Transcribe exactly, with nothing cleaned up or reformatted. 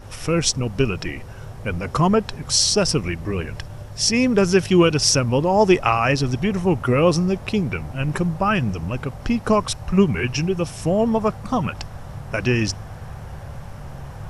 first nobility, and the comet excessively brilliant. Seemed as if you had assembled all the eyes of the beautiful girls in the kingdom, and combined them like a peacock's plumage into the form of a comet. That is,